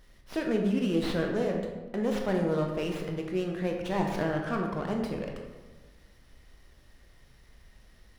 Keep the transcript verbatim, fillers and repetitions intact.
Certainly beauty is short-lived, and this funny little face and the green crepe dress are a comical end to it.